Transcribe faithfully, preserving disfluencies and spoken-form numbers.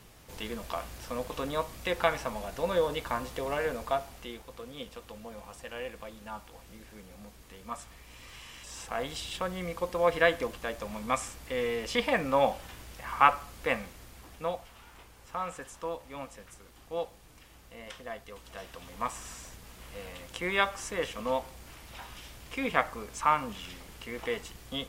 ているのか、そのことによって神様がどのように感じておられるのかっていうことにちょっと思いを馳せられればいいなというふうに思っています。最初に御言葉を開いておきたいと思います。えー、詩編のはち編のさん節とよん節を、えー、開いておきたいと思います。えー、旧約聖書のきゅうひゃくさんじゅうきゅうページに